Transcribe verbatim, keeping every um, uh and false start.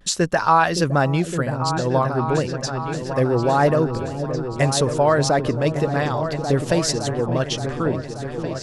that the eyes of my new friends no longer blinked. They were wide open, and so far as I could make them out, their faces were much improved.